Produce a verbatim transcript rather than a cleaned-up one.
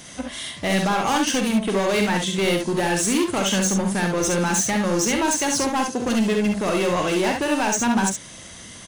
بر آن شدیم که با آقای مجید گودرزی کارشناس محترم بازار مسکن و حوزه مسکن صحبت بکنیم، ببینیم که آیا واقعیت داره و اصلا مسکن